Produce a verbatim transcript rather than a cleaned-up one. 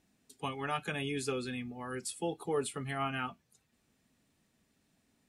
point, we're not going to use those anymore. It's full chords from here on out.